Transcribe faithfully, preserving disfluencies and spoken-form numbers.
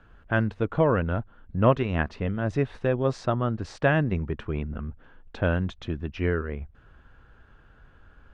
and the coroner, nodding at him as if there was some understanding between them, turned to the jury.